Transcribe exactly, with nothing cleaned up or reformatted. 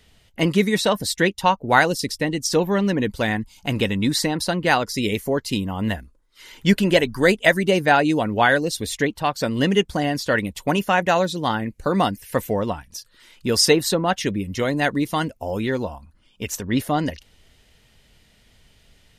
And give yourself a Straight Talk Wireless Extended Silver Unlimited plan and get a new Samsung Galaxy A fourteen on them. You can get a great everyday value on wireless with Straight Talk's unlimited plan starting at twenty-five dollars a line per month for four lines. You'll save so much you'll be enjoying that refund all year long. It's the refund that...